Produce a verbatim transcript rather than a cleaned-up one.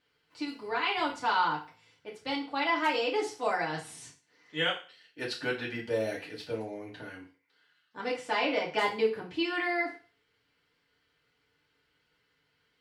to Grino Talk. It's been quite a hiatus for us. Yep. It's good to be back. It's been a long time. I'm excited. Got a new computer.